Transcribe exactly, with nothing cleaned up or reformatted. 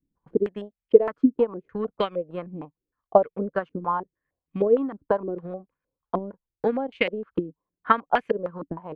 آفریدی کراچی کے مشہور کامیڈین ہیں اور ان کا شمار معین اختر مرحوم اور عمر شریف کے ہم عصر میں ہوتا ہے۔